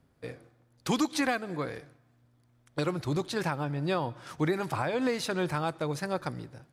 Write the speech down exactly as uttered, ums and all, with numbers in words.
도둑질하는 거예요. 여러분, 도둑질 당하면요, 우리는 바이올레이션을 당했다고 생각합니다.